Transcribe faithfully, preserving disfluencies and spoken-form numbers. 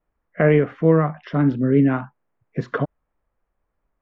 "Eriophora transmarina" is common.